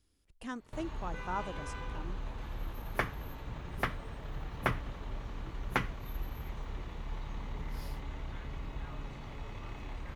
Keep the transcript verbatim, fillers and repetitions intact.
I can't think why Father doesn't come.